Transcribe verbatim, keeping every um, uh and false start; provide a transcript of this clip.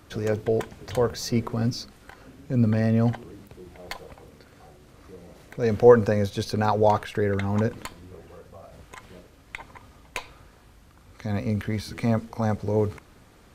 Actually has bolt torque sequence in the manual. The important thing is just to not walk straight around it. Kind of increase the clamp, clamp load.